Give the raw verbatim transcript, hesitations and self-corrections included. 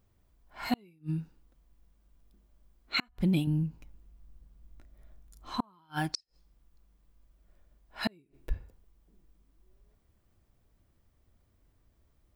home, happening, hard, hope.